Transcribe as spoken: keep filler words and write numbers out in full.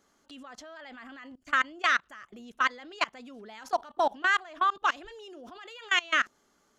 กิฟต์วอเชอร์อะไรมาทั้งนั้นฉันอยากจะรีฟันและไม่อยากจะอยู่แล้วสกปรกมากเลยห้องปล่อยให้มันมีหนูเข้ามาได้ยังไงอะ